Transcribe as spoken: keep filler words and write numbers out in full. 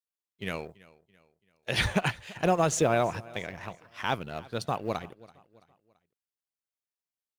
you know, I don't necessarily, I don't think I don't have enough. 'Cause that's not what I do.